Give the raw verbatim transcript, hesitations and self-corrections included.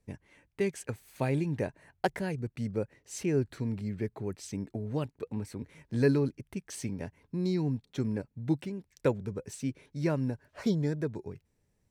Tax ꯐꯥꯏꯂꯤꯡꯗ ꯑꯀꯥꯏꯕ ꯄꯤꯕ ꯁꯦꯜ-ꯊꯨꯝꯒꯤ ꯔꯦꯀꯣꯔꯗꯁꯤꯡ ꯋꯥꯠꯄ ꯑꯃꯁꯨꯡ ꯂꯂꯣꯜ-ꯏꯇꯤꯛꯁꯤꯡꯅ ꯅꯤꯌꯣꯝ ꯆꯨꯝꯅ ꯕꯨꯀꯤꯡ ꯇꯧꯗꯕ ꯑꯁꯤ ꯌꯥꯝꯅ ꯍꯩꯅꯗꯕ ꯑꯣꯏ ꯫